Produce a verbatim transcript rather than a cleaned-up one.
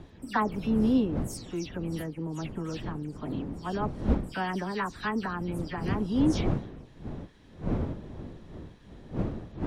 قدری نیست توی که میندازیم و ماشین رو روشن میکنیم. حالا راننده ها لبخند به هم نمیزنن هیچ،